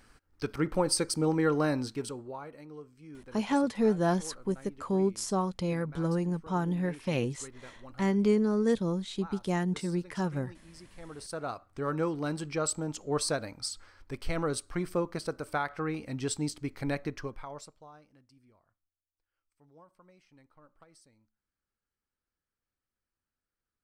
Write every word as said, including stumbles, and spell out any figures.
The three point six millimeter lens gives a wide angle of view. I held her thus with the cold salt air blowing upon her face, and in a little she began to recover. Easy camera to set up. There are no lens adjustments or settings. The camera is pre-focused at the factory and just needs to be connected to a power supply and a D V R. For more information and current pricing,